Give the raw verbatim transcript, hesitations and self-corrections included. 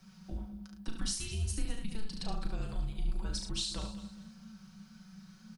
The proceedings they had begun to talk about on the inquest were stopped.